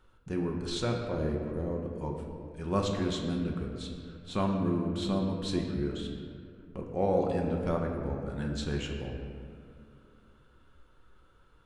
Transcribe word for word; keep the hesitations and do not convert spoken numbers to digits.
They were beset by a crowd of illustrious mendicants, some rude, some obsequious, but all indefatigable and insatiable.